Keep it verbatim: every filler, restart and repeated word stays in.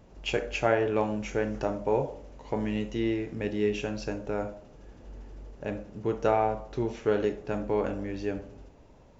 Chek Chai Long Chuen Temple Community Mediation Centre and Buddha Tooth Relic Temple and Museum